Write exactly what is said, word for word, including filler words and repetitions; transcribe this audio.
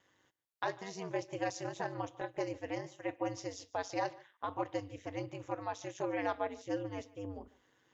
Altres investigacions han mostrat que diferents freqüències espacials aporten diferent informació sobre l'aparició d'un estímul.